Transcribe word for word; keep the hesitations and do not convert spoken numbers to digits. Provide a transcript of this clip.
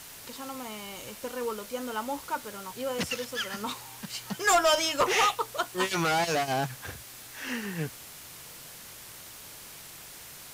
Que ya no me esté revoloteando la mosca, pero no. Iba a decir eso, pero no. No lo digo. Qué mala.